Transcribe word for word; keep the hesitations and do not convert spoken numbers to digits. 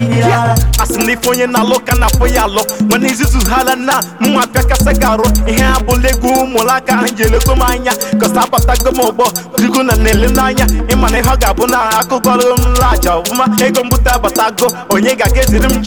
Yeah, asini fonye na loka na foya lo. When is this hala na mwa peka segaro. Ihe abolegu molaka anjele komanya. Kosta pata gomobo digu na nelenanya. Imane haga bona akogolo mlaja uma ego mbuta batago onye ga gezirim